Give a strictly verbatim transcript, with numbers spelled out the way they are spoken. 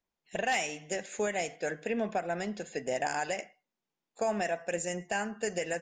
Reid fu eletto al primo Parlamento federale come rappresentante della